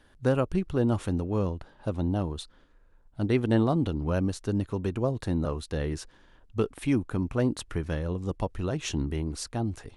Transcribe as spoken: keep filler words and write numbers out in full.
There are people enough in the world, heaven knows, and even in London, where Mister Nickleby dwelt in those days, but few complaints prevail of the population being scanty.